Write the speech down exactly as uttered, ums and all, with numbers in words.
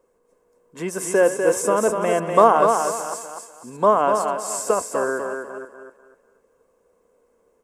Jesus said, the Son of Man must, must suffer